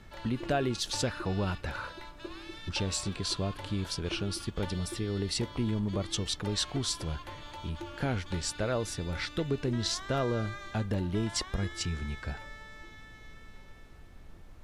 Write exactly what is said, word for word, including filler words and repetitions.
плетались в захватах. Участники схватки в совершенстве продемонстрировали все приемы борцовского искусства, и каждый старался во что бы то ни стало одолеть противника.